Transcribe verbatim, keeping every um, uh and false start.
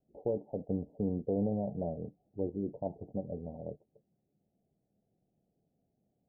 torch had been seen burning at night was the accomplishment acknowledged.